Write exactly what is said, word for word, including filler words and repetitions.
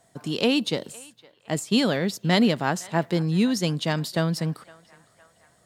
the ages. As healers, many of us have been using gemstones and